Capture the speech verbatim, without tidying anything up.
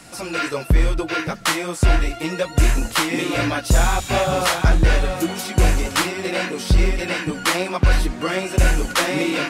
Some niggas don't feel the way I feel, so they end up getting killed. Me and my chopper, I let her loose, she gon' get hit. It ain't no shit, it ain't no game. I bust your brains, it ain't no thing. Me and